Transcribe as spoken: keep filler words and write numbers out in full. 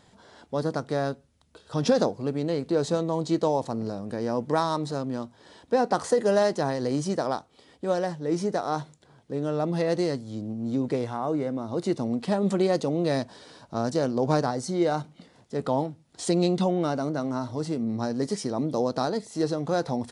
莫扎特嘅 concerto 裏邊咧，亦都有相當之多嘅份量嘅，有 Brahms 咁樣。比較特色嘅咧就係李斯特啦，因為咧李斯特啊，令我諗起一啲嘅炫耀技巧嘢嘛，好似同 Kempf 呢一種嘅啊，即係老派大師啊，即係講聖經通啊等等啊，好似唔係你即時諗到啊，但係咧事實上佢係同